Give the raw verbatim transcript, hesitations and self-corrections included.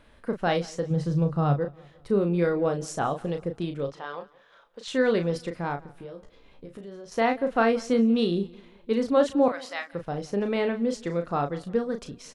"Sacrifice," said Missus Micawber, "to immure one's self in a cathedral town. But surely, Mister Copperfield, if it is a sacrifice in me, it is much more a sacrifice in a man of Mister Micawber's abilities.